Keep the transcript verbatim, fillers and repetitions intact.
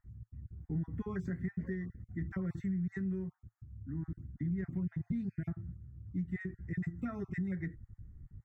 como toda esa gente que estaba allí viviendo, vivía de forma indigna, y que el Estado tenía que